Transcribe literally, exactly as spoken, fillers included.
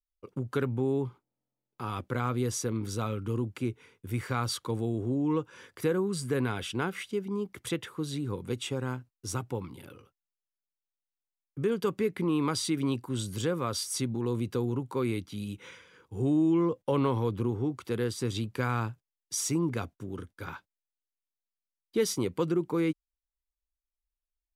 u krbu a právě jsem vzal do ruky vycházkovou hůl, kterou zde náš návštěvník předchozího večera zapomněl. Byl to pěkný masivní kus dřeva s cibulovitou rukojetí, hůl onoho druhu, které se říká Singapurka. Těsně pod rukojetí